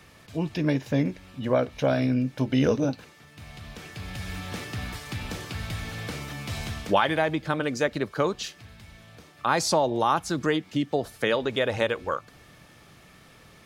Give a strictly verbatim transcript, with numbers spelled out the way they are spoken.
ultimate thing you are trying to build. Why did I become an executive coach? I saw lots of great people fail to get ahead at work.